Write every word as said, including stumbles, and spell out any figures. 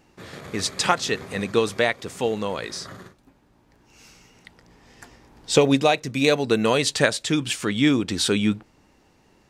is touch it and it goes back to full noise. So we'd like to be able to noise test tubes for you to, so you